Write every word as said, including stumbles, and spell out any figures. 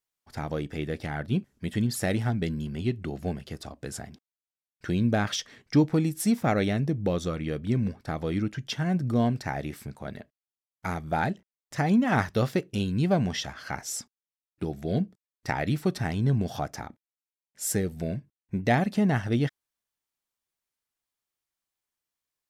محتوایی پیدا کردیم میتونیم سری هم به نیمه دوم کتاب بزنیم. تو این بخش جو پولیتزی فرایند بازاریابی محتوایی رو تو چند گام تعریف میکنه. اول، تعیین اهداف عینی و مشخص. دوم، تعریف و تعیین مخاطب. سوم، درک نحوه